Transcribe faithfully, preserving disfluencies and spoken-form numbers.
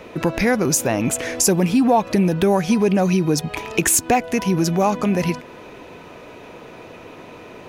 to prepare those things. So when he walked in the door, he would know he was expected, he was welcome, that he